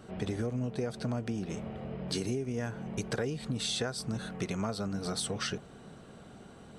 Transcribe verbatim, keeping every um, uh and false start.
перевернутые автомобили, деревья и троих несчастных, перемазанных засохшей